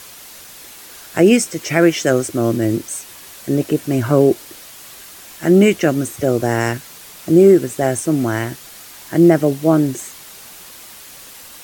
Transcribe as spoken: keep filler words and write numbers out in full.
I used to cherish those moments, and they give me hope. I knew John was still there. I knew he was there somewhere, and never once